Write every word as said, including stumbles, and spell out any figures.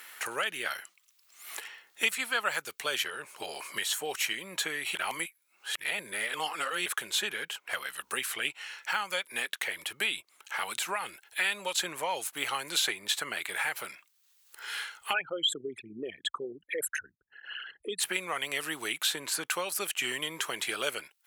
to radio. If you've ever had the pleasure, or misfortune, to hear me, and you've considered, however briefly, how that net came to be, how it's run, and what's involved behind the scenes to make it happen. I host a weekly net called F Troop. It's been running every week since the twelfth of June in twenty eleven,